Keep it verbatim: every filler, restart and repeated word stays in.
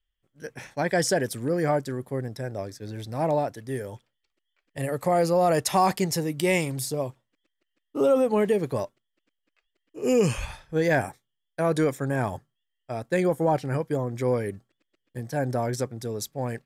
like I said, it's really hard to record Nintendogs because there's not a lot to do. And it requires a lot of talking to the game, so a little bit more difficult. Ugh. But yeah, that'll do it for now. Uh, thank you all for watching. I hope you all enjoyed Nintendogs up until this point.